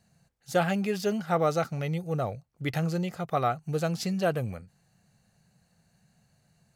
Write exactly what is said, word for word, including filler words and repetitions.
जाहांगीरजों हाबा जाखांनायनि उनाव बिथांजोनि खाफाला मोजांसिन जादोंमोन।